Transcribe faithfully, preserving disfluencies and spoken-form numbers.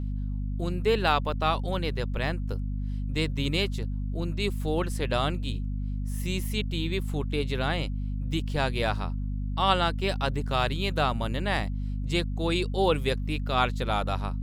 उं'दे लापता होने दे परैंत्त दे दिनें च उं'दी फ़ोर्ड सेडान गी सीसीटीवी फुटेज राहें दिक्खेआ गेआ हा, हालां-के अधिकारियें दा मन्नना ऐ जे कोई होर व्यक्ति कार चला दा हा।